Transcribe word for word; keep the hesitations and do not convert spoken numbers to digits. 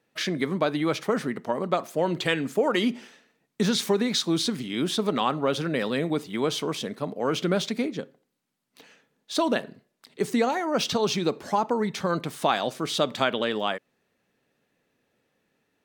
given by the U S Treasury Department about Form ten forty is this for the exclusive use of a non-resident alien with U S source income or his domestic agent. So then, if the I R S tells you the proper return to file for Subtitle A liability,